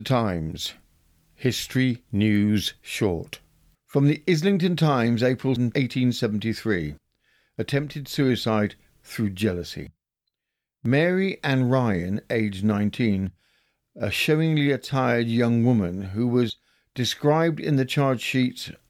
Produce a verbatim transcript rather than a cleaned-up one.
Times. History News Short. From the Islington Times, April eighteen seventy-three. Attempted suicide through jealousy. Mary Ann Ryan, aged nineteen, a showingly attired young woman who was described in the charge sheets